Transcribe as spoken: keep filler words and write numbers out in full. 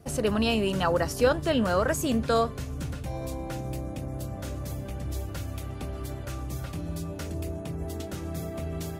La ceremonia de inauguración del nuevo recinto.